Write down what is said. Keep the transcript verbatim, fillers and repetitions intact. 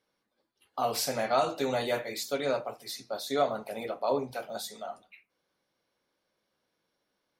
El Senegal té una llarga història de participació a mantenir la pau internacional.